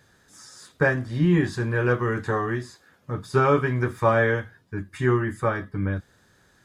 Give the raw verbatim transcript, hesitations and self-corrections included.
spent years in their laboratories observing the fire that purified the metal.